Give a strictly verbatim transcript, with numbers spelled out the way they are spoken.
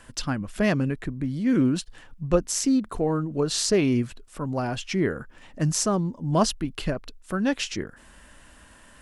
a time of famine, it could be used, but seed corn was saved from last year, and some must be kept for next year.